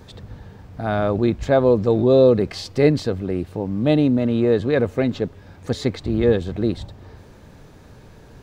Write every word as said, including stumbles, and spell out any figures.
Uh, we traveled the world extensively for many, many years. We had a friendship for sixty years at least.